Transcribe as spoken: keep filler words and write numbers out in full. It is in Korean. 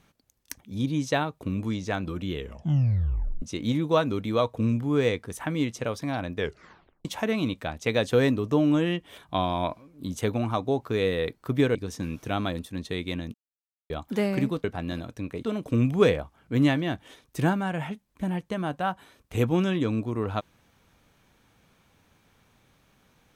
일이자 공부이자 놀이예요. 이제 일과 놀이와 공부의 그 삼위일체라고 생각하는데 촬영이니까 제가 저의 노동을 어, 이 제공하고 그의 급여를 이것은 드라마 연출은 저에게는 네. 그리고 받는 어떤 또는 공부예요. 왜냐하면 드라마를 할 편 할 때마다 대본을 연구를 하고